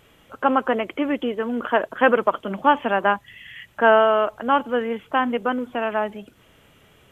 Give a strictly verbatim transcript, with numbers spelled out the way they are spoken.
کومه کنیکټیویټي زموږ خیبر پختونخوا سره ده، که نارت وزیرستان د بنو سره راځي